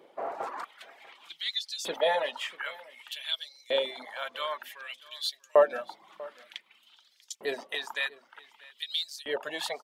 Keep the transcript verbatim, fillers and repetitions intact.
The biggest disadvantage to having a, a dog for a producing partner is, is that it means that you're producing